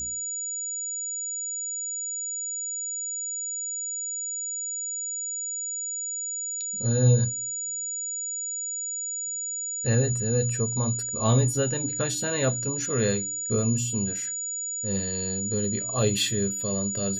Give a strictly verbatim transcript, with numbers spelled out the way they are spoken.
Ee, evet evet çok mantıklı. Ahmet zaten birkaç tane yaptırmış oraya görmüşsündür. Ee, böyle bir ay ışığı falan tarzı